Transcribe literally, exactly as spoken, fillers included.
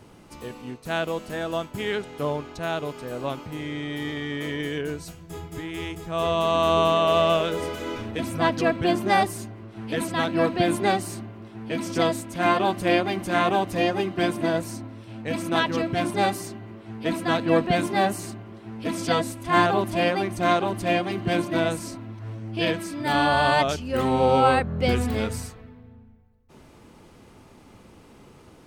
If you tattletale on Piers, don't tattletale on Piers. Because it's not your business. It's not your business. It's just tattletaling, tattletaling business. It's not your business. It's not your business. It's just tattletaling, tattletaling business. It's not your business.